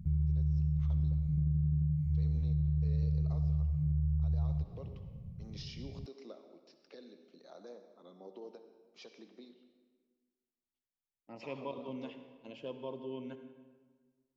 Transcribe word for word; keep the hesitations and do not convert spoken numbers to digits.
تنزل حملة، فاهمني؟ آه الازهر عليه عاتق برضه ان الشيوخ تطلع وتتكلم في الاعلام على الموضوع ده بشكل كبير. انا شايف صح ولا انا برضو ان غلطان؟ احنا انا شايف برضو ان